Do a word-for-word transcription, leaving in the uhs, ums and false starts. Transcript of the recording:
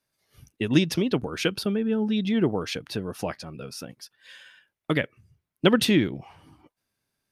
It leads me to worship, so maybe it'll lead you to worship, to reflect on those things. Okay, number two,